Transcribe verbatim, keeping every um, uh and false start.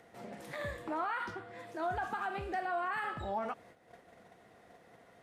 Noah! Nauna pa kaming dalawa! Oo,